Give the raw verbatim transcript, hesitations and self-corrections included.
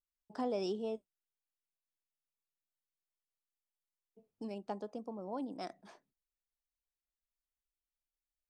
nunca le dije en tanto tiempo me voy ni nada.